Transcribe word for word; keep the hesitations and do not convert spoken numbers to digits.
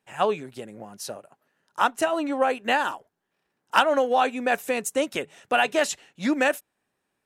hell you're getting Juan Soto. I'm telling you right now. I don't know why you Met fans think it, but I guess you Met